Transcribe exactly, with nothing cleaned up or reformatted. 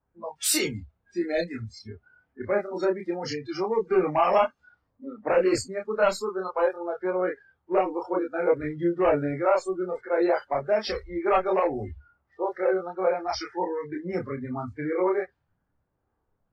Ну, всеми, всеми одиннадцатью. И поэтому забить им очень тяжело, дыр мало, пролезть некуда особенно, поэтому на первый план выходит, наверное, индивидуальная игра, особенно в краях подача и игра головой. Что, откровенно говоря, наши форварды не продемонстрировали.